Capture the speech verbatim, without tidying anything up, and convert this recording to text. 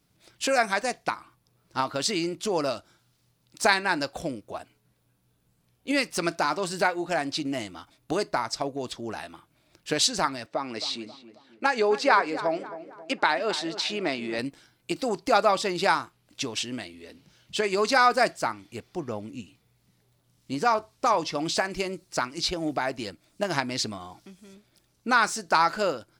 虽然还在打啊，可是已经做了灾难的控管，因为怎么打都是在乌克兰境内嘛，不会打超过出来嘛，所以市场也放了心。那油价也从一百二十七美元一度掉到剩下九十美元，所以油价要再涨也不容易。你知道道琼三天涨一千五百点，那个还没什么哦。嗯、纳斯达克